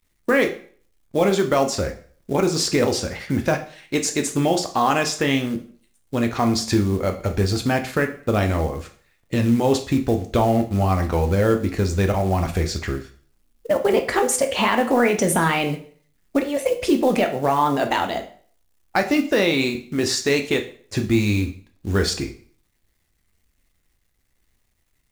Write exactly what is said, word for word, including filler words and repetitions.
Great. What does your belt say? What does the scale say? I mean, that, it's, it's the most honest thing when it comes to a, a business metric that I know of. And most people don't want to go there because they don't want to face the truth. When it comes to category design, what do you think people get wrong about it? I think they mistake it to be risky.